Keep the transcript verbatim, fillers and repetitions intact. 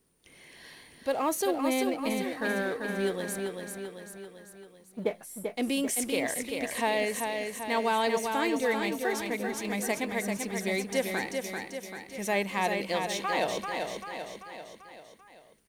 But also but when also in her realism, realism, realism, yes, yes, and being scared, and being scared because, because now while I was now, fine during my first pregnancy, my second pregnancy was very different, different, different, because I had had an ill child.